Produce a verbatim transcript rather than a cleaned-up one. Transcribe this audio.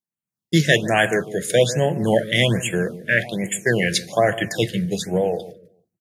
He had neither professional nor amateur acting experience prior to taking this role.